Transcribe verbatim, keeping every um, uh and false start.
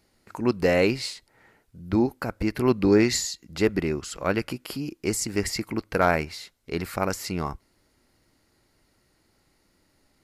versículo dez do capítulo dois de Hebreus. Olha o que, que esse versículo traz. Ele fala assim, ó.